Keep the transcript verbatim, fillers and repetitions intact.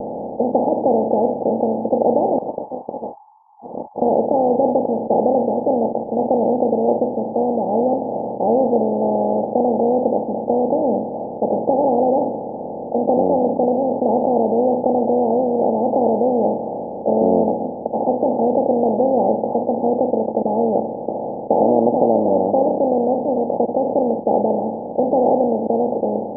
انت حتى لو تعبت انت مش هتبقى ضامن تظبط مستقبلك، بحيث انك مثلا انت دلوقتي في مستوى معين عايز السنة الجاية تبقى في مستوى تاني فتشتغل على ده. انت مثلا السنة دي مش معاك عربية، السنة الجاية عايز يبقى معاك عربية، تحسن حياتك المادية، عايز تحسن حياتك الاجتماعية. فأنا مثلا خالص ان الناس ما بتخططش لمستقبلها. انت بقى بالنسبة لك ايه؟